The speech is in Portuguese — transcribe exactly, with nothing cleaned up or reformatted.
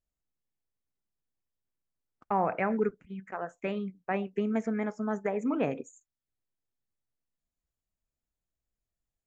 Ó, é um grupinho que elas têm, vai, vem mais ou menos umas dez mulheres.